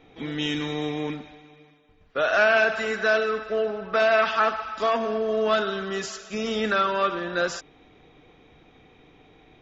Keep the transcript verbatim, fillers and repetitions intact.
يؤمنون فآت ذا القربى حقه والمسكين وابن السبيل